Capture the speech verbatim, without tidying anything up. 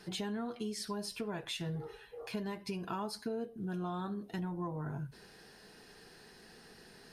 a general east-west direction connecting Osgood, Milan and Aurora.